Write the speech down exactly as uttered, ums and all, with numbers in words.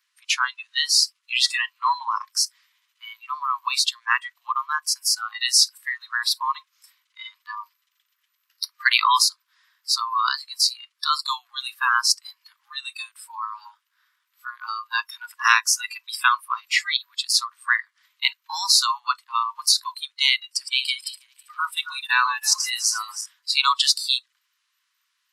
If you try and do this, you're just going to normal axe. And you don't want to waste your magic wood on that, since uh, it is fairly rare spawning. And um, pretty awesome. So uh, as you can see, it does go really fast and really good for uh, for uh, that kind of axe that can be found by a tree, which is sort of rare. And also, what uh, what Skullkeep did to make it perfectly balanced is uh, so you don't just keep